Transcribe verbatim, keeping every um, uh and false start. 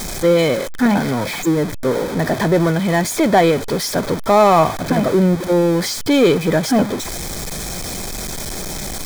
で、はい、あのえっとなんか食べ物減らしてダイエットしたとか、あとなんか運動して減らしたとか、はい